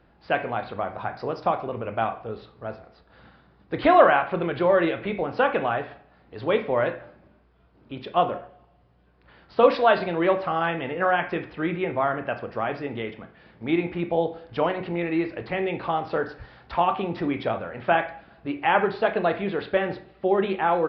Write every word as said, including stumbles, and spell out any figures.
Second Life survived the hype. So let's talk a little bit about those residents. The killer app for the majority of people in Second Life is, wait for it, each other. Socializing in real time, an interactive three D environment, that's what drives the engagement. Meeting people, joining communities, attending concerts, talking to each other. In fact, the average Second Life user spends forty hours